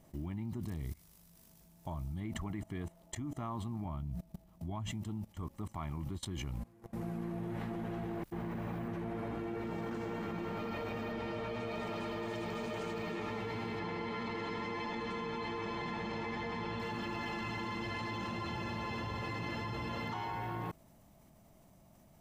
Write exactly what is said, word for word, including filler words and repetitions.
winning the day. On May twenty-fifth, two thousand one, Washington took the final decision.